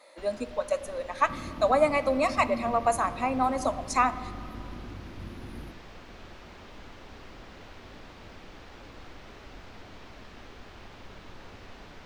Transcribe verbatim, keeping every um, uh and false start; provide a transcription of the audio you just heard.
เรื่องที่ควรจะเจอนะคะแต่ว่ายังไงตรงนี้ค่ะเดี๋ยวทางเราประสานให้เนาะในส่วนของช่าง